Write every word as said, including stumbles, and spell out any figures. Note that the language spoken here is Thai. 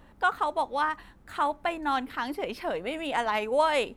ก็เขาบอกว่าเขาไปนอนค้างเฉยๆไม่มีอะไรเว้ย